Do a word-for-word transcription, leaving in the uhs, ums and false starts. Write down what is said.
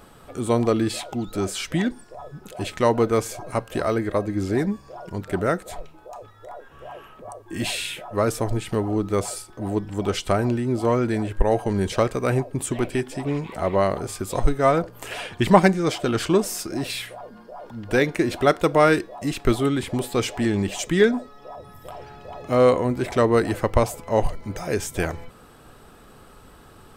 sonderlich gutes Spiel. Ich glaube, das habt ihr alle gerade gesehen und gemerkt. Ich weiß auch nicht mehr, wo, das, wo, wo der Stein liegen soll, den ich brauche, um den Schalter da hinten zu betätigen. Aber ist jetzt auch egal. Ich mache an dieser Stelle Schluss. Ich denke, ich bleibe dabei. Ich persönlich muss das Spiel nicht spielen. Äh, und ich glaube, ihr verpasst auch... Da ist der.